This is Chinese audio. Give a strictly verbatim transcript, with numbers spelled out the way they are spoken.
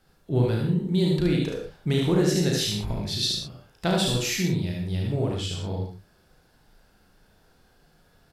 我们面对的美国的现在的情况是什么？当时候去年年末的时候，